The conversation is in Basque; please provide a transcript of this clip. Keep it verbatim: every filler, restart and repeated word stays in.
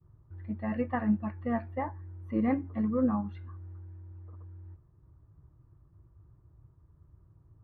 eta herritarren parte-hartzea ziren helburu nagusia.